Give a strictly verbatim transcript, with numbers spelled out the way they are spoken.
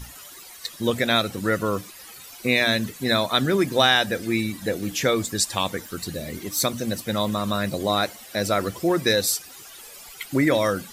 looking out at the river. And, you know, I'm really glad that we that we chose this topic for today. It's something that's been on my mind a lot as I record this. We are